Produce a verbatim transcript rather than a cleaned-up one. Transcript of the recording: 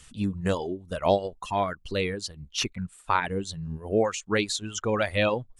you know that all card players and chicken fighters and horse racers go to hell?